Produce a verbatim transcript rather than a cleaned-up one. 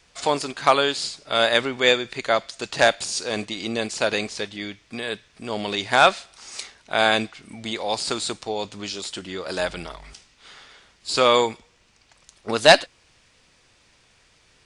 fonts and colors. Uh, everywhere we pick up the tabs and the indent settings that you uh, normally have. And we also support Visual Studio eleven now. So with that,